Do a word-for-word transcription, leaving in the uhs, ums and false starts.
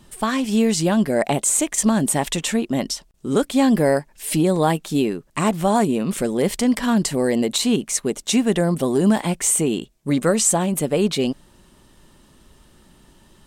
Five years younger at six months after treatment. Look younger, feel like you. Add volume for lift and contour in the cheeks with Juvederm Voluma X C. Reverse signs of aging.